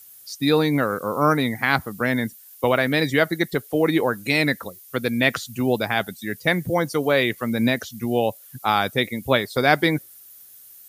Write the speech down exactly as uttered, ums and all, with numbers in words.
stealing or, or earning half of Brandon's. But what I meant is you have to get to forty organically for the next duel to happen. So you're ten points away from the next duel uh, taking place. So that being